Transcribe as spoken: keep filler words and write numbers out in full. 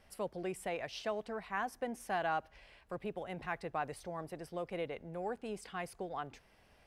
Police say a shelter has been set up for people impacted by the storms. It is located at Northeast High School on